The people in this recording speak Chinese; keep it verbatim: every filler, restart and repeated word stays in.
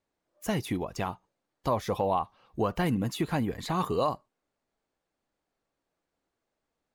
再去我家，到时候啊，我带你们去看远沙河。